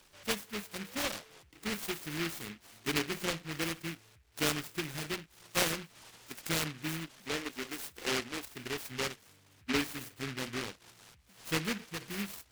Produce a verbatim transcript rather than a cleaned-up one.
تصبح unfair. If the solution in a different modality can still happen, fine, it can be one of the best or most popular places in the world. So with the peace